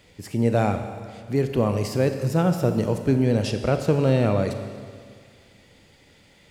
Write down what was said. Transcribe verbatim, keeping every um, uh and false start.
Vždycky nedá. Virtuálny svet zásadne ovplyvňuje naše pracovné, ale aj